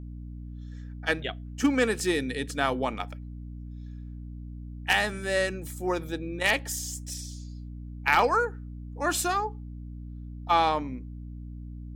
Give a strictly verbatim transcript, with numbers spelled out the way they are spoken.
And yep. two minutes in, it's now one nothing. And then for the next hour or so, um,